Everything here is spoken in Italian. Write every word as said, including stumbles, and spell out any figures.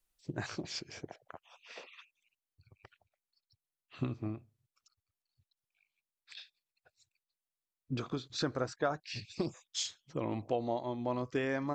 Sì, sì. Mh-mh. Gioco s sempre a scacchi, sono un po' mo monotema.